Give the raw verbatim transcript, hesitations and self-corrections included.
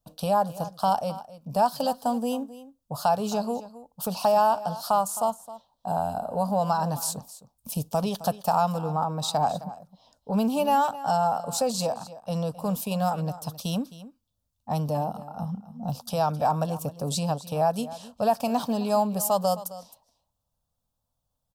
بقيادة القائد داخل التنظيم وخارجه، وفي الحياة الخاصة وهو مع نفسه في طريقة تعامله مع مشاعره. ومن هنا أشجع أنه يكون في نوع من التقييم عند القيام بعملية التوجيه القيادي، ولكن نحن اليوم بصدد